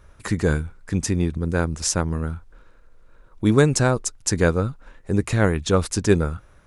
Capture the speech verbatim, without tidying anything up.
"You could go," continued Madame de Saint Méran. "We went out together in the carriage after dinner,